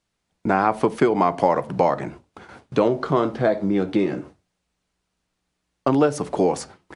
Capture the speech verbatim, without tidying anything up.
Now, I fulfill my part of the bargain. Don't contact me again. Unless, of course,